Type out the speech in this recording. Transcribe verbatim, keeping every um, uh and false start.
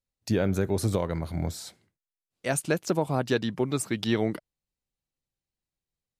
die einem sehr große Sorge machen muss. Erst letzte Woche hat ja die Bundesregierung